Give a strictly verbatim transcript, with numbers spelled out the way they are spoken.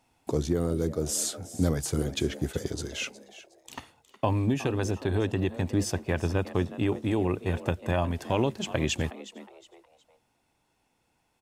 az jelenleg az nem egy szerencsés kifejezés. A műsorvezető hölgy egyébként visszakérdezett, hogy jól értette, amit hallott, és megismét.